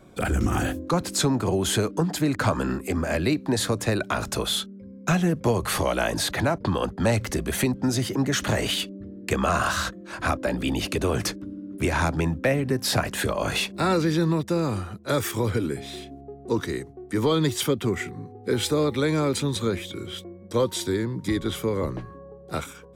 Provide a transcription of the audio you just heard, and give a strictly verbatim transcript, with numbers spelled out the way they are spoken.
Allemal. Gott zum Gruße und willkommen im Erlebnishotel Artus. Alle Burgfräuleins, Knappen und Mägde befinden sich im Gespräch. Gemach, habt ein wenig Geduld. Wir haben in Bälde Zeit für euch. Ah, Sie sind noch da. Erfreulich. Okay, wir wollen nichts vertuschen. Es dauert länger, als uns recht ist. Trotzdem geht es voran. Ach,